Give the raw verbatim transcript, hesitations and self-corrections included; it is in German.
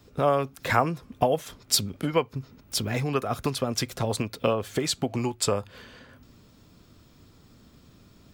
äh, kann auf z- über zweihundertachtundzwanzigtausend äh, Facebook-Nutzer